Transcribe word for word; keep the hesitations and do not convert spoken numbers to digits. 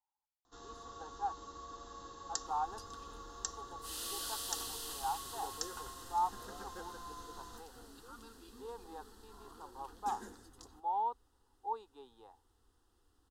ये व्यक्ति की स्वभावता मौत होई गई है।